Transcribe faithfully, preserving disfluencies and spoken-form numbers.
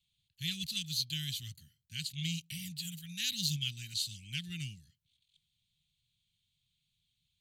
Hey, yo, what's up? This is Darius Rucker. That's me and Jennifer Nettles on my latest song, Never Been Over.